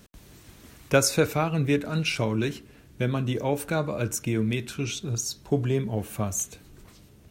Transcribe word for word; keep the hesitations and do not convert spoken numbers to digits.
Das Verfahren wird anschaulich, wenn man die Aufgabe als geometrisches Problem auffasst.